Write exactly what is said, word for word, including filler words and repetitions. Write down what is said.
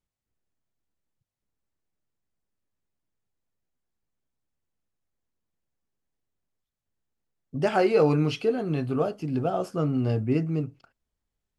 دي حقيقة، والمشكلة ان دلوقتي اللي بقى اصلا بيدمن